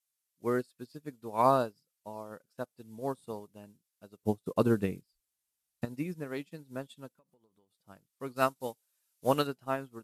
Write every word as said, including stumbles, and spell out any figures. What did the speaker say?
where specific du'as are accepted more so than as opposed to other days. And these narrations mention a couple of those times. For example, one of the times where